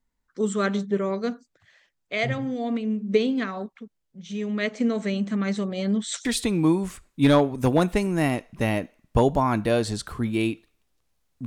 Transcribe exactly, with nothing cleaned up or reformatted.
usuário de droga. Era um homem bem alto, de um metro e noventa mais ou menos. Interesting move. You know, the one thing that, that Boban does is create